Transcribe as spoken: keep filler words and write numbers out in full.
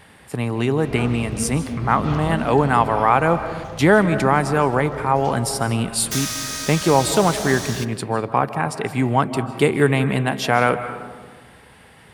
Anthony Leela, Damian Zink, Mountain Man, Owen Alvarado, Jeremy Drysdale, Ray Powell, and Sunny Sweet. Thank you all so much for your continued support of the podcast. If you want to get your name in that shout out,